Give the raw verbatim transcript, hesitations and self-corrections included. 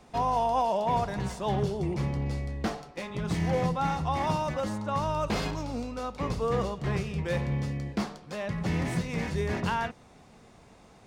Heart and soul, and you swore by all the stars and moon up above, baby, that this is it. I